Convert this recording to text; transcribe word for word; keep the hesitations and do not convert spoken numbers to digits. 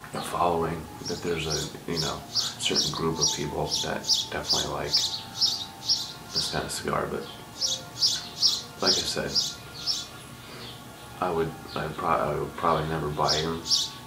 a following, that there's a, you know, certain group of people that definitely like this kind of cigar. But like I said, I would, I, pro I would probably never buy them